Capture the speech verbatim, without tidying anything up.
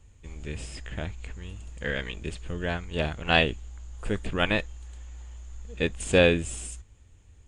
in this crack me, or I mean this program, yeah, when I click to run it, it says